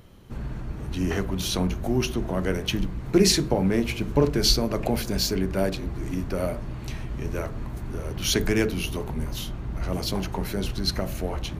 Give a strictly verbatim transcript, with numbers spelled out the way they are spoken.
de redução de custo, com a garantia de, principalmente de proteção da confidencialidade e, da, e da, da, dos segredos dos documentos. A relação de confiança precisa ficar forte.